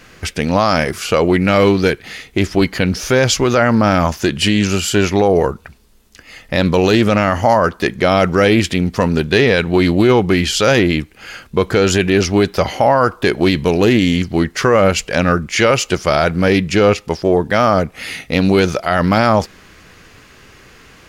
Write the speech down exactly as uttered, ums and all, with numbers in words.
life. So we know that if we confess with our mouth that Jesus is Lord and believe in our heart that God raised him from the dead, we will be saved, because it is with the heart that we believe, we trust, and are justified, made just before God, and with our mouth